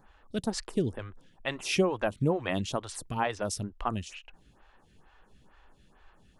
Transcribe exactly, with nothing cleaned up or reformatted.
Let us kill him, and show that no man shall despise us unpunished."